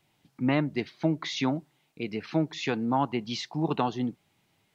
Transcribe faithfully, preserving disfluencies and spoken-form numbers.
même des fonctions et des fonctionnements des discours dans une